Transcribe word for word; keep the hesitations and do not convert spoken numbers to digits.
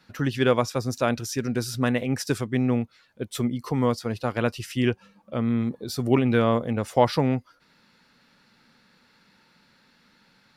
natürlich wieder was, was uns da interessiert und das ist meine engste Verbindung äh, zum E-Commerce, weil ich da relativ viel ähm, sowohl in der, in der Forschung